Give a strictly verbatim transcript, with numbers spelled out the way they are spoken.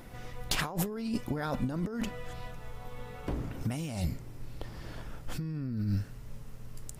Cavalry were outnumbered? Man. Hmm.